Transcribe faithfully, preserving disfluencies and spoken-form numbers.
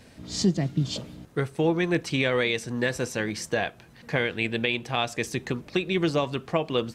势在必行。Reforming the T R A is a necessary step. Currently, the main task is to completely resolve the problems